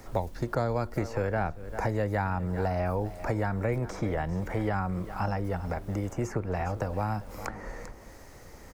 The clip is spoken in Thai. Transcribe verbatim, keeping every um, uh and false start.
บอกพี่ก้อยว่าคือเชิดอะพยายามแล้วพยายามเร่งเขียนพยายามอะไรอย่างแบบดีที่สุดแล้วแต่ว่า